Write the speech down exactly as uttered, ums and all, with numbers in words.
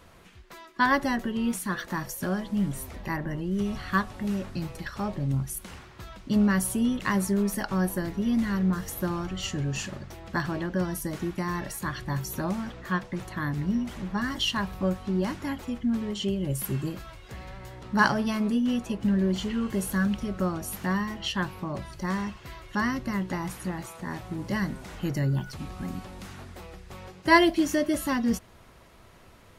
فقط درباره سخت افزار نیست، درباره حق انتخاب ماست. این مسیر از روز آزادی نرم افزار شروع شد و حالا به آزادی در سخت افزار، حق تعمیر و شفافیت در تکنولوژی رسیده و آینده تکنولوژی رو به سمت بازتر، شفافتر و در دسترستر بودن هدایت می‌کنیم. در اپیزود صد و